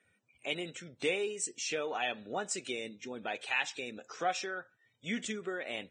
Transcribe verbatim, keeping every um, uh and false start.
And in today's show, I am once again joined by Cash Game Crusher, YouTuber, and